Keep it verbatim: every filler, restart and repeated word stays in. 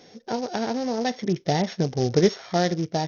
I, I don't know. I like to be fashionable, but it's hard to be fashionable